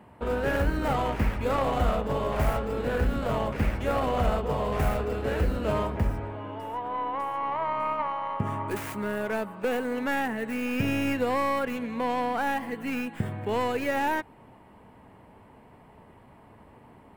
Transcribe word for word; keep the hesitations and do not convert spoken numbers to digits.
باسم رب المهدی داریم ما عهدی باید